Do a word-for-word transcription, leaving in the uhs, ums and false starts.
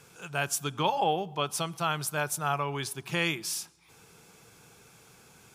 That's the goal, but sometimes that's not always the case.